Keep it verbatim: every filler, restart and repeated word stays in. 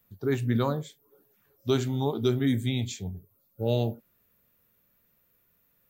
três bilhões. dois mil e vinte, com